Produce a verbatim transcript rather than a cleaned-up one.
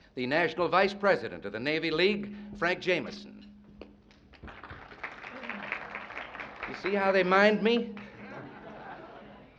the National Vice President of the Navy League, Frank Jameson. You see how they mind me?